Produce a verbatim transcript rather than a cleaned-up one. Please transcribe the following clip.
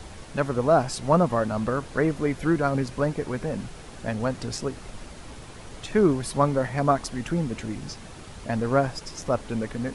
Nevertheless, one of our number bravely threw down his blanket within, and went to sleep. Two swung their hammocks between the trees, and the rest slept in the canoe.